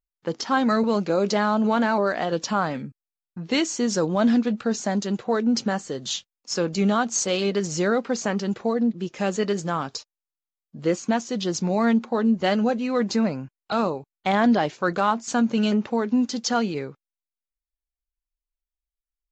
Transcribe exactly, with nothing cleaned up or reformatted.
The timer will go down one hour at a time. This is a one hundred percent important message, so do not say it is zero percent important because it is not. This message is more important than what you are doing. Oh, and I forgot something important to tell you.